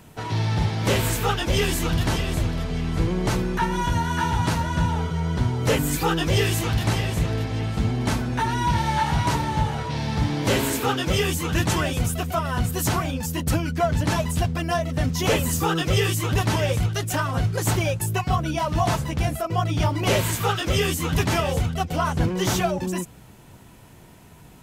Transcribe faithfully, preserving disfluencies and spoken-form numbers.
This is for the music. This is for the music. This is for the music. The dreams, the fans, the screams, the two girls a night slipping out of them jeans. This is for the music. The break, the talent, mistakes, the money I lost against the money I made. This is for the music. The gold, the platinum, the shows.